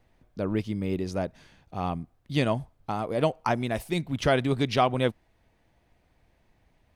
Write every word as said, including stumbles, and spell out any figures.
that Ricky made is that, um, you know, uh, I don't, I mean, I think we try to do a good job when we have